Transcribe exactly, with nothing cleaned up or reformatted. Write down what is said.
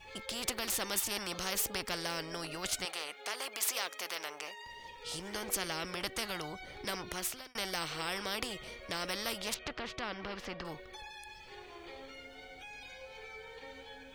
ಈ ಕೀಟಗಳ ಸಮಸ್ಯೆ ನಿಭಾಯಿಸ್ಬೇಕಲ್ಲ ಅನ್ನೋ ಯೋಚನೆಗೆ ತಲೆ ಬಿಸಿ ಆಗ್ತಿದೆ ನಂಗೆ. ಹಿಂದೊಂದ್ಸಲ ಮಿಡತೆಗಳು ನಮ್ಮ ಫಸಲನ್ನೆಲ್ಲ ಹಾಳು ಮಾಡಿ ನಾವೆಲ್ಲ ಎಷ್ಟು ಕಷ್ಟ ಅನುಭವಿಸಿದ್ವು.